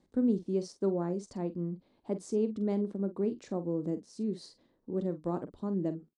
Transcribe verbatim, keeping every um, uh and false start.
Prometheus, the wise Titan, had saved men from a great trouble that Zeus would have brought upon them.